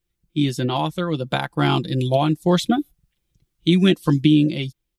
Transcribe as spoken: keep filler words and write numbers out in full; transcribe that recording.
He is an author with a background in law enforcement. He went from being a